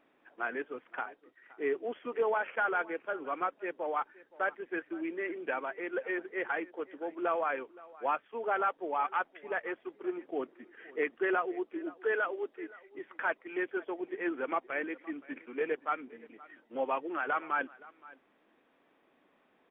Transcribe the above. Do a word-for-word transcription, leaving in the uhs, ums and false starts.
ngaleso sikhathi eh usuke wahlala ke phansi kwamaphepha wathi sesiwine indaba e-High Court koBulawayo wasuka lapho waaphila e-Supreme Court ecela ukuthi ucela ukuthi isikhathi lesi sokuthi enze ama by elections sidlulele phambili ngoba kungalamali